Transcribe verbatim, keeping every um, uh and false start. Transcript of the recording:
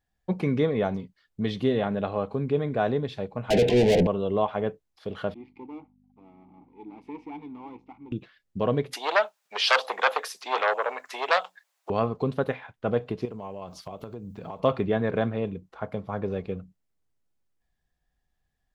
ممكن جيم يعني، مش جي يعني، لو هيكون جيمنج عليه مش هيكون حاجات اوفر برضه، اللي هو حاجات في الخفيف كده. آه، الاساس يعني ان هو يستحمل برامج تقيله، مش شرط جرافيكس تقيله، هو برامج تقيله، وهكون فاتح تابات كتير مع بعض، فاعتقد اعتقد يعني الرام هي اللي بتتحكم في حاجه زي كده.